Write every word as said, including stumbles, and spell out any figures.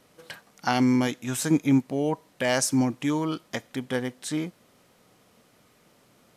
I'm using import dash module Active Directory.